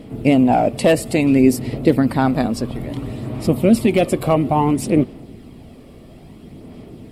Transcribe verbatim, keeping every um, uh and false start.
in uh, testing these different compounds that you're getting? So first we get the compounds in